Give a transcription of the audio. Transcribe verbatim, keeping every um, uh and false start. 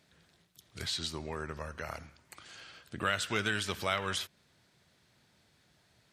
This is the word of our God. The grass withers, the flowers